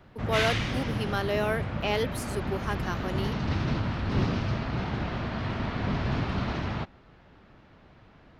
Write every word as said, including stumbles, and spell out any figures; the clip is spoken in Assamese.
ওপৰত পূব হিমালয়ৰ এল্পছ জোপোহা ঘাঁহনি